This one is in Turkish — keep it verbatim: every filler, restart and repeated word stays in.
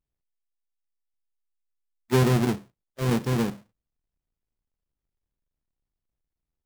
Görevi. Evet, evet.